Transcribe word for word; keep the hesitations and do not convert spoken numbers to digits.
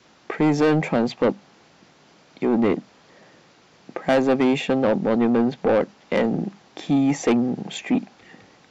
Prison Transport Unit, Preservation of Monuments Board and Kee Seng Street.